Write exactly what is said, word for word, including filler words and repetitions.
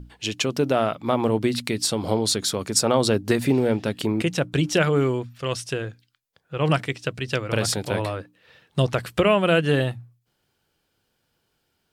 že čo teda mám robiť, keď som homosexuál, keď sa naozaj definujem takým... Keď ťa priťahujú proste, rovnaké, keď ťa priťahujú rovnaké pohlavie. No tak v prvom rade